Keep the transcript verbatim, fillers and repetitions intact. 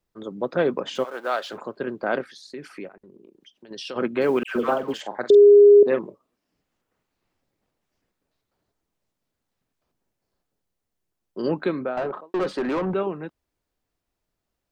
نضبّطها يبقى الشهر ده عشان خاطر أنت عارف الصيف يعني من الشهر الجاي واللي بعده مش ما حدش قدامه. وممكن بقى نخلّص اليوم ده ون